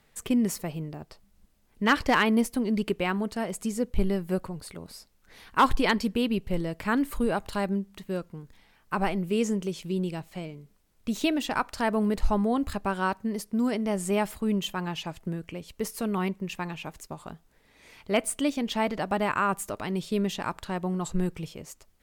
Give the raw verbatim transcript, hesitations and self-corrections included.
des Kindes verhindert. Nach der Einnistung in die Gebärmutter ist diese Pille wirkungslos. Auch die Antibabypille kann frühabtreibend wirken, aber in wesentlich weniger Fällen. Die chemische Abtreibung mit Hormonpräparaten ist nur in der sehr frühen Schwangerschaft möglich, bis zur neunten Schwangerschaftswoche. Letztlich entscheidet aber der Arzt, ob eine chemische Abtreibung noch möglich ist.